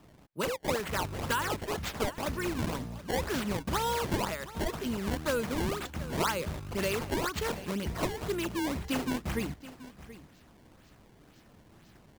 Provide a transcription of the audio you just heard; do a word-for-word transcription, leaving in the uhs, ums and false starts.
Waiter's got style tips for everyone. Working your balls wire, slipping in with those orange wire. Today's super tip when it comes to making a statement treat.